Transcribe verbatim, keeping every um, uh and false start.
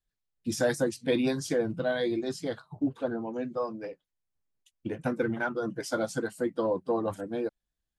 quizá esa experiencia de entrar a la iglesia es justo en el momento donde le están terminando de empezar a hacer efecto todos los remedios